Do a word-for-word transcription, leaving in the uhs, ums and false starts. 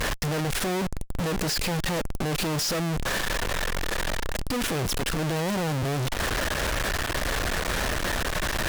and I'm afraid that this quintet making some difference between Diana and me.